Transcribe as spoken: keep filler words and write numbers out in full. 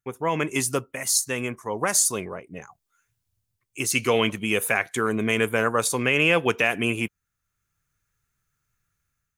with Roman is the best thing in pro wrestling right now. Is he going to be a factor in the main event of WrestleMania? Would that mean he